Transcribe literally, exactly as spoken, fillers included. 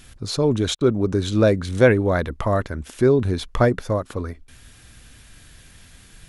The soldier stood with his legs very wide apart and filled his pipe thoughtfully.